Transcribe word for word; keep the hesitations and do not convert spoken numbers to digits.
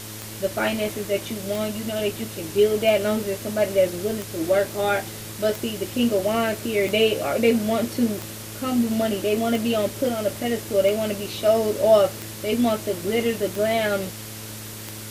the finances that you want. You know that you can build that as long as there's somebody that's willing to work hard. But see, the King of Wands here, they are they want to come with money. They want to be on put on a pedestal. They want to be showed off. They want the glitter, the glam,